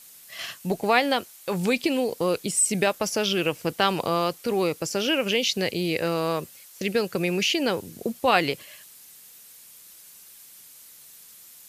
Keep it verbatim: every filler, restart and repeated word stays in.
буквально выкинул э, из себя пассажиров. Там э, трое пассажиров, женщина и э, с ребенком и мужчина упали.